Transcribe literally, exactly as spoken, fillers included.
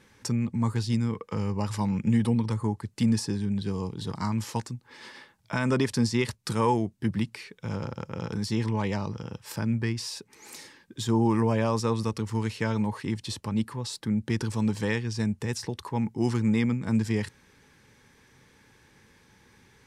Een magazine uh, waarvan Nu Donderdag ook het tiende seizoen zou, zou aanvatten. En dat heeft een zeer trouw publiek, uh, een zeer loyale fanbase. Zo loyaal zelfs dat er vorig jaar nog eventjes paniek was toen Peter van de Veire zijn tijdslot kwam overnemen en de V R T